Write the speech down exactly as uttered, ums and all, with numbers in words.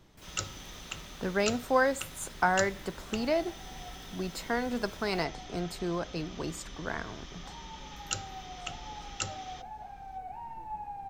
The rainforests are depleted. We turned the planet into a waste ground.